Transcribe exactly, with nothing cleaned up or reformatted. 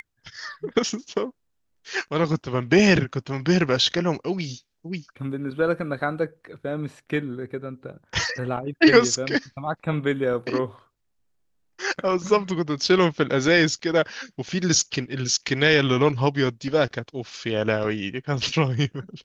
بالظبط. وانا كنت بنبهر كنت بنبهر باشكالهم قوي قوي. كان بالنسبة لك انك عندك فاهم سكيل كده انت، ده لعيب ايوه بلي فاهم، سك- انت معاك كام بلي يا برو؟ آه، بالظبط كنت تشيلهم في الازايز كده. وفي السكن السكنايه اللي لونها ابيض دي بقى كانت اوف، يا لهوي دي كانت رهيبه.